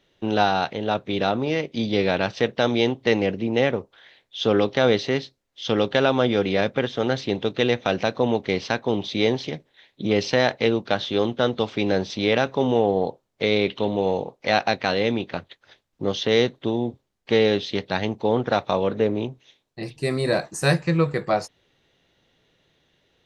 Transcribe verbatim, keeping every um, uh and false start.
en la, en la pirámide y llegar a ser también tener dinero. Solo que a veces, solo que a la mayoría de personas siento que le falta como que esa conciencia y esa educación tanto financiera como, eh, como a- académica. No sé tú que si estás en contra, a favor de mí. Es que mira, ¿sabes qué es lo que pasa?